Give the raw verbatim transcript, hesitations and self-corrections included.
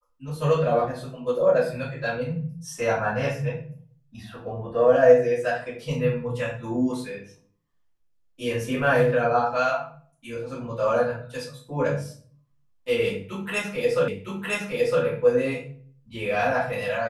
no solo trabaja en su computadora, sino que también se amanece y su computadora es de esas que tienen muchas luces y encima él trabaja y usa su computadora en las noches oscuras. Eh, ¿tú crees que eso, ¿tú crees que eso le puede llegar a generar